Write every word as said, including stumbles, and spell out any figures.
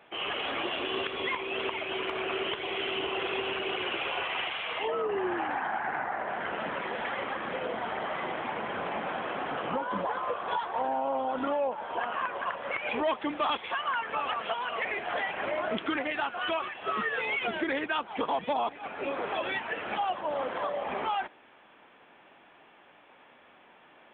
Oh no! Rockenbach! Come on, Robert! He's gonna hit that score! He's gonna hit that scoreboard!